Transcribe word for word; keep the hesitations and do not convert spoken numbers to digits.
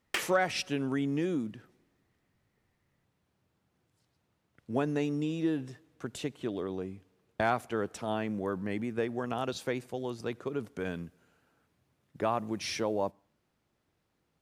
refreshed and renewed when they needed, particularly after a time where maybe they were not as faithful as they could have been. God would show up